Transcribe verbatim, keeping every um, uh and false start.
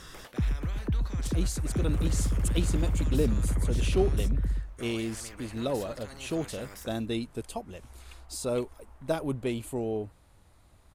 It's, ace, it's got an ace, it's asymmetric limbs, so the short limb is is lower, uh, shorter than the the top limb. So that would be for